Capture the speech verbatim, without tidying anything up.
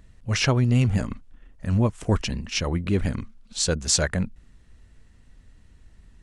"What shall we name him, and what fortune shall we give him?" said the second.